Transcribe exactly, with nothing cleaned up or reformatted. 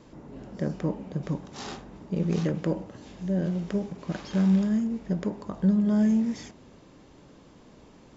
the book the book maybe the book the book got some lines the book got no lines